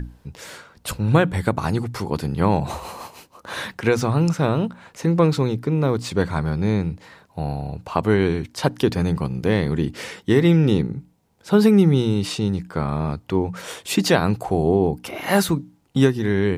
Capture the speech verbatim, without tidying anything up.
정말 배가 많이 고프거든요. 그래서 항상 생방송이 끝나고 집에 가면은 어, 밥을 찾게 되는 건데, 우리 예림님, 선생님이시니까 또 쉬지 않고 계속 이야기를